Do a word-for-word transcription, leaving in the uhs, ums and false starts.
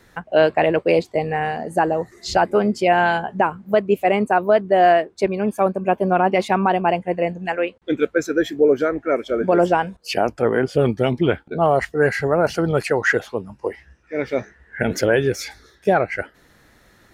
care locuiește în Zalău. Și atunci, da, văd diferența, văd ce minuni s-au întâmplat în Oradea și am mare, mare încredere în dumnealui. Între P S D și Bolojan, clar ce alegeți? Bolojan. Ce ar trebui să întâmple? Nu, aș vrea să vină Ceaușescu înapoi. Chiar așa? Înțelegeți? Chiar așa.